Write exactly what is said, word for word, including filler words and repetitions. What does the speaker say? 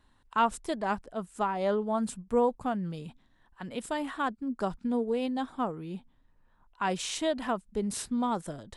After that, a vial once broke on me, and if I hadn't gotten away in a hurry, I should have been smothered.